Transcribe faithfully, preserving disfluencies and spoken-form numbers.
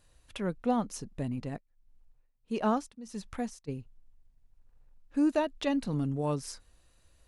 After a glance at Bennydeck, he asked Missus Presty who that gentleman was.